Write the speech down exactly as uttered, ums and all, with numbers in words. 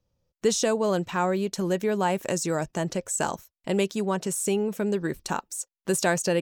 This show will empower you to live your life as your authentic self and make you want to sing from the rooftops. The star-studded